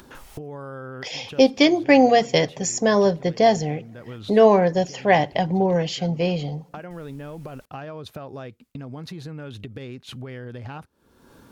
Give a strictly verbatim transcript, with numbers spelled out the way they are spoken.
It didn't bring with it the smell of the desert, nor the threat of Moorish invasion. I don't really know, but I always felt like, you know, once he's in those debates where they have